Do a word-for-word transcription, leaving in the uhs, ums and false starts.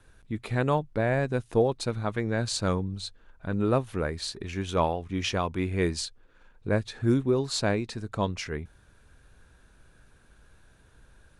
You cannot bear the thoughts of having their Solmes, and Lovelace is resolved you shall be his, let who will say to the contrary.